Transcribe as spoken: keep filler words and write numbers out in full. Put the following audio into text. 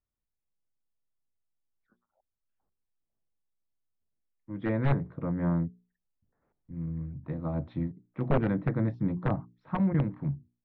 주제는 그러면 음, 내가 아직 조금 전에 퇴근했으니까 사무용품.